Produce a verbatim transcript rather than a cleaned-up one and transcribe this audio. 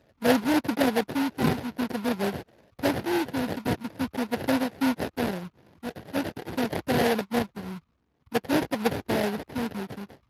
They drew together two thousand feet of rivers, pressing until to get the foot of the fatal huge stone, which thrust itself square above them. The crest of the spire was truncated.